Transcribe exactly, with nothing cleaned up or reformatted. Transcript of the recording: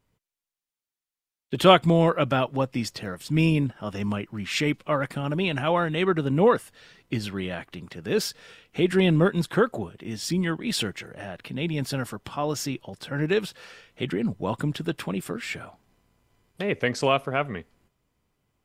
To talk more about what these tariffs mean, how they might reshape our economy, and how our neighbor to the north is reacting to this, Hadrian Mertens-Kirkwood is senior researcher at Canadian Centre for Policy Alternatives. Hadrian, welcome to the twenty-first Show. Hey, thanks a lot for having me.